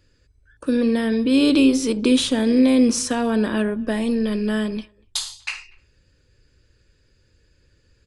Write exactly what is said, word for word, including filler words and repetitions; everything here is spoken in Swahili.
kumi na mbili zidisha nne ni sawa na arobaini na nane.